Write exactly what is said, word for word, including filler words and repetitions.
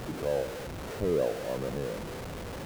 we call tail on the hand.